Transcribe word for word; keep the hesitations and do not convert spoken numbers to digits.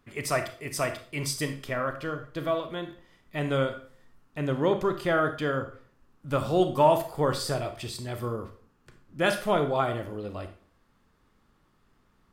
It's like it's like instant character development, and the and the Roper character, the whole golf course setup just never. That's probably why I never really liked